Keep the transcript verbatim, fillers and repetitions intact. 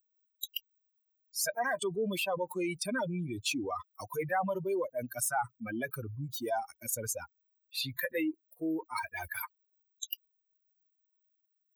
Sadara ta goma sha bakwai tana nuni da cewa akwai damar baiwa ɗan ƙasa mallakar dukiya a ƙasarsa shi kaɗai ko a haɗaka.